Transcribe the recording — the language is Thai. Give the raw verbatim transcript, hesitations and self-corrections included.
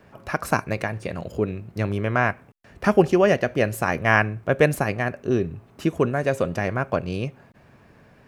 ทักษะในการเขียนของคุณยังมีไม่มากถ้าคุณคิดว่าอยากจะเปลี่ยนสายงานไปเป็นสายงานอื่นที่คุณน่าจะสนใจมากกว่านี้